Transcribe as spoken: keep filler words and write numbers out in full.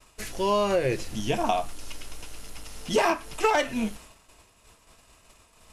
Freud. Ja. Ja, grinden.